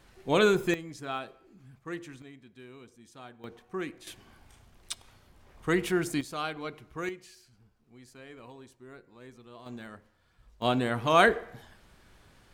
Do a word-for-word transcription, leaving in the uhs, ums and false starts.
One of the things that preachers need to do is decide what to preach. Preachers decide what to preach. We say the Holy Spirit lays it on their on their heart.